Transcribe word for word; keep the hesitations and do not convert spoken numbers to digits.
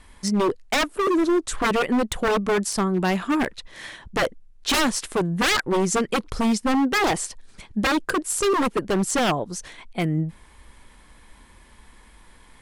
knew every little twitter in the toy bird song by heart, but just for that reason it pleased them best. They could sing with it themselves, and